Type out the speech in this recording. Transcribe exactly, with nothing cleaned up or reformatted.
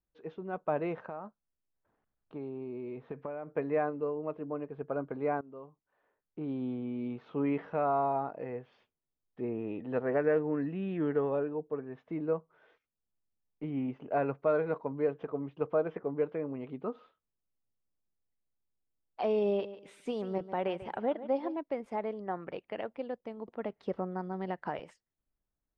Es una pareja que se paran peleando, un matrimonio que se paran peleando y su hija este, le regala algún libro, algo por el estilo, y a los padres los convierte, los padres se convierten en muñequitos. Eh, sí, me parece. A ver, déjame pensar el nombre. Creo que lo tengo por aquí rondándome la cabeza.